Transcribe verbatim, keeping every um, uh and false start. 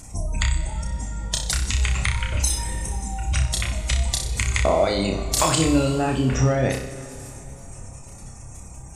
Oh, you fucking lagging prick.